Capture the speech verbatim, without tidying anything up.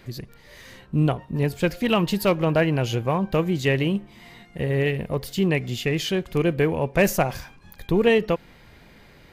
No, więc przed chwilą ci, co oglądali na żywo, to widzieli yy, odcinek dzisiejszy, który był o Pesach, który to